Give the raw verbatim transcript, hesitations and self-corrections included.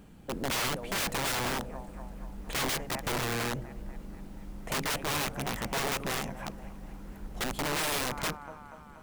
เดี๋ยวพี่อาจจะเอาคลิปไปเลยเทปแรกก็ได้ครับแรกๆครับผมคิดว่าถ้า